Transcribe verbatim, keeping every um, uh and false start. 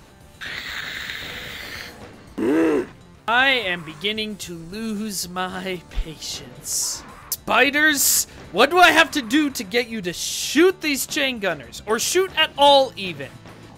I am beginning to lose my patience. Spiders, what do I have to do to get you to shoot these chain gunners? Or shoot at all even?